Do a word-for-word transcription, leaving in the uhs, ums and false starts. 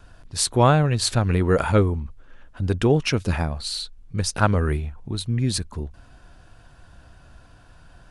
The squire and his family were at home, and the daughter of the house, Miss Amory, was musical.